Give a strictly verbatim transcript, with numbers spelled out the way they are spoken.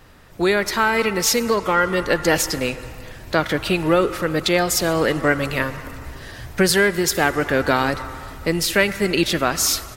We are tied in a single garment of destiny, Doctor King wrote from a jail cell in Birmingham. Preserve this fabric, O God, and strengthen each of us